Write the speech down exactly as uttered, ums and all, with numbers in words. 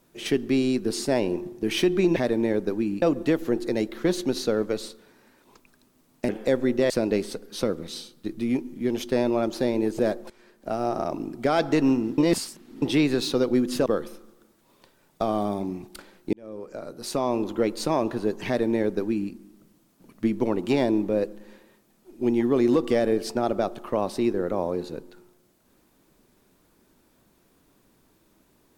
should be the same. There should be no in there that we no difference in a Christmas service and everyday Sunday service. Do you, you understand what I'm saying? Is that um, God didn't miss Jesus so that we would celebrate birth. Um, you know, uh, the song's a great song because it had in there that we would be born again, but when you really look at it, it's not about the cross either at all, is it?